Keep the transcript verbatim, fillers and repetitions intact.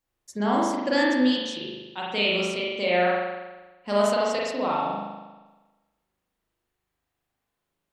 Não se transmite até você ter relação sexual.